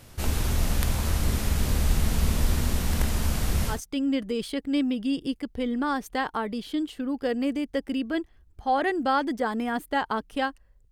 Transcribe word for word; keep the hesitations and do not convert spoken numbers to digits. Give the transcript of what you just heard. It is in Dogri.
कास्टिंग निर्देशक ने मिगी इक फिल्मा आस्तै आडीशन शुरू करने दे तकरीबन फौरन बाद जाने आस्तै आखेआ।